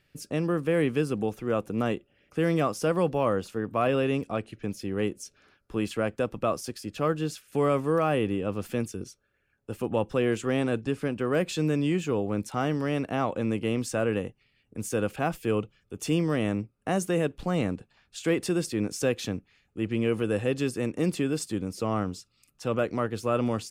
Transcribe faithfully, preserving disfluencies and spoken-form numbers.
and were very visible throughout the night, clearing out several bars for violating occupancy rates. Police racked up about sixty charges for a variety of offenses. The football players ran a different direction than usual when time ran out in the game Saturday. Instead of half field, the team ran, as they had planned, straight to the student section, leaping over the hedges and into the students' arms. Tailback Marcus Lattimore